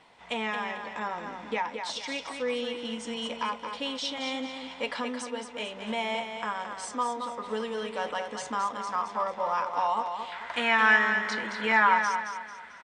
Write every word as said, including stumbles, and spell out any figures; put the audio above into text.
And um, yeah, it's streak-free, easy application. It comes with a mitt. Um, smells really, really good. Like, the smell is not horrible at all. And yeah.